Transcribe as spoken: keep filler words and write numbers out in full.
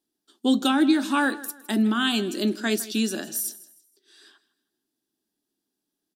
Well, guard your hearts and minds in Christ Jesus.